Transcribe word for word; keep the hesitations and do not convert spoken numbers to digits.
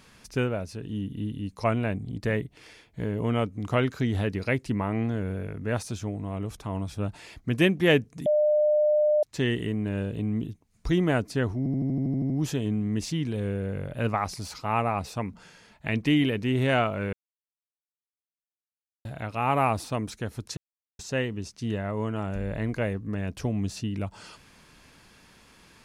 tilstedeværelse i, i, i Grønland i dag. Øh, under den kolde krig havde de rigtig mange øh, vejrstationer og lufthavne osv. Men den bliver til en, øh, en primært til at huse en missiladvarselsradar, som er en del af det her øh, af radar, som skal fortælle U S A, hvis de er under øh, angreb med atommissiler.